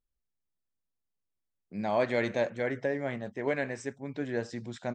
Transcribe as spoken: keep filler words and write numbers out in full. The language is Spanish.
No, yo ahorita, yo ahorita imagínate, bueno, en este punto yo ya estoy buscando